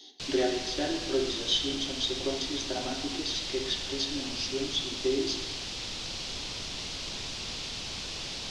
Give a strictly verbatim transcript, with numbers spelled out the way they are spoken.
Realitzar improvisacions amb seqüències dramàtiques que expressen emocions i idees